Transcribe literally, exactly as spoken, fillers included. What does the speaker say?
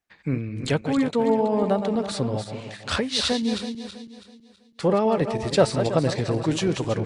うん、逆を言うと、なんとなくその、会社に囚われてて、じゃあそのわかんないですけど、ろくじゅうとか